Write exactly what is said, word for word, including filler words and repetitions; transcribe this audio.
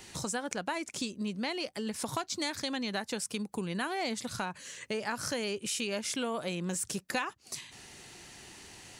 חוזרת לבית, כי נדמה לי, לפחות שני אחים אני יודעת שעוסקים בקולינריה, יש לך אח שיש לו מזקיקה,